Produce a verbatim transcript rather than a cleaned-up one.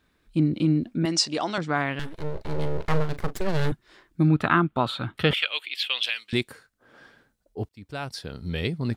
in, in mensen die anders waren. In andere culturen me moeten aanpassen. Kreeg je ook iets van zijn blik op die plaatsen mee? Want ik